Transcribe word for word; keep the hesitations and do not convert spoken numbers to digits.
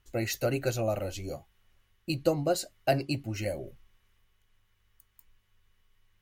prehistòriques a la regió, i tombes en hipogeu.